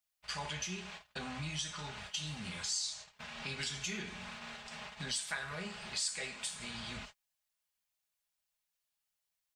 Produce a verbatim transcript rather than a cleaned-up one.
prodigy and musical genius. He was a Jew whose family escaped the